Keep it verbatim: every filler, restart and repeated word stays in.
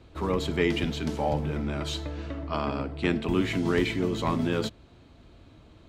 Corrosive agents involved in this. Uh, again, dilution ratios on this